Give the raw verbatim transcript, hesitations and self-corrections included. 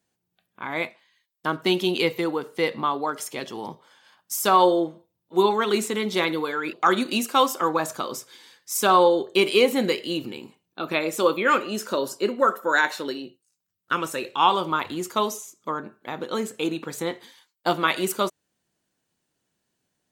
All right. I'm thinking if it would fit my work schedule. So we'll release it in January. Are you East Coast or West Coast? So it is in the evening. Okay. So if you're on East Coast, it worked for actually, I'm going to say all of my East Coast, or at least eighty percent of my East Coast